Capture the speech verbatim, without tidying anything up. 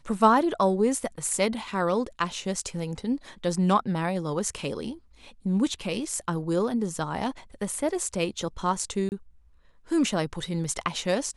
Provided always that the said Harold Ashurst Tillington does not marry Lois Cayley, in which case I will and desire that the said estate shall pass to... Whom shall I put in, Mister Ashurst?